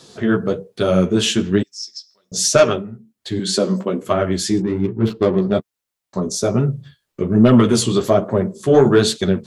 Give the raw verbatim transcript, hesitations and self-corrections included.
here, but uh, this should read six point seven to seven point five. You see the risk level is not six point seven, but remember this was a five point four risk and it